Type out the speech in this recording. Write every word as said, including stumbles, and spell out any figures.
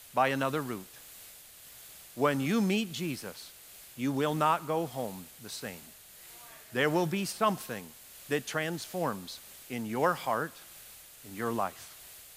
by another route. When you meet Jesus, you will not go home the same. There will be something that transforms in your heart, in your life.